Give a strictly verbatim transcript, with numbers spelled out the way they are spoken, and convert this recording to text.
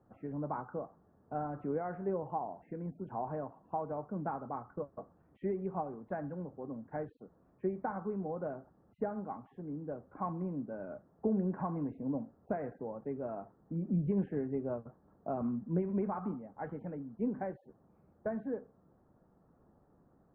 学生的罢课。呃，九月二十六号学民思潮还要号召更大的罢课。十月一号有战争的活动开始，所以大规模的香港市民的抗命的公民抗命的行动，在所这个已已经是这个呃没没法避免，而且现在已经开始。但是